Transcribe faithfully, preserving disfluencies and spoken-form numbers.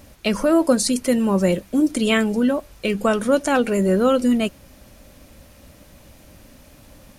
El juego consiste en mover un triángulo, el cual rota alrededor de un eje.